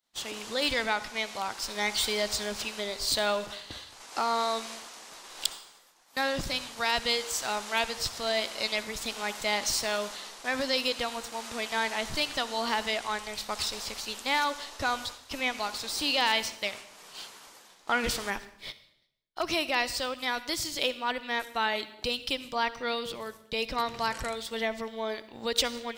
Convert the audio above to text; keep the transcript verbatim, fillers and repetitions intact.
show you later about command blocks, and actually that's in a few minutes. So, um, another thing, rabbits, um, rabbit's foot, and everything like that. So, whenever they get done with one point nine, I think that we'll have it on their Xbox three sixty. Now comes command blocks. So, see you guys there on a different map. Okay, guys, so now this is a modded map by Dakin Blackrose or Dakin Blackrose, whatever one, whichever one